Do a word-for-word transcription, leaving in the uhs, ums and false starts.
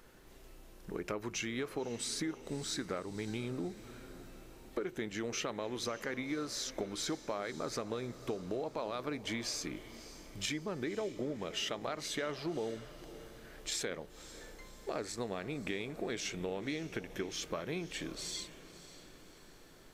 No oitavo dia foram circuncidar o menino. Pretendiam chamá-lo Zacarias como seu pai, mas a mãe tomou a palavra e disse: de maneira alguma, chamar-se-á João. Disseram: mas não há ninguém com este nome entre teus parentes.